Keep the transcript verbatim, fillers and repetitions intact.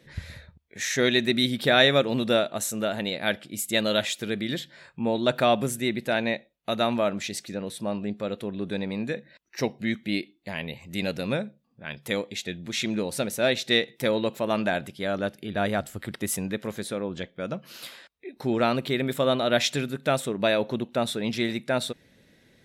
Şöyle de bir hikaye var, onu da aslında hani her isteyen araştırabilir. Molla Kabız diye bir tane adam varmış eskiden Osmanlı İmparatorluğu döneminde. Çok büyük bir yani din adamı. Yani teo, işte bu şimdi olsa mesela işte teolog falan derdik ya, İlahiyat Fakültesinde profesör olacak bir adam. Kur'an-ı Kerim'i falan araştırdıktan sonra, bayağı okuduktan sonra, inceledikten sonra